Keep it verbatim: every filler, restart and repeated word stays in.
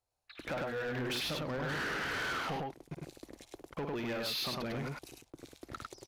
Guy around here somewhere. Hopefully he has something.